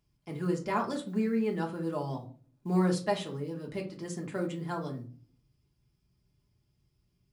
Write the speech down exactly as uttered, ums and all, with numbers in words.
and who is doubtless weary enough of it all, more especially of Epictetus and Trojan Helen.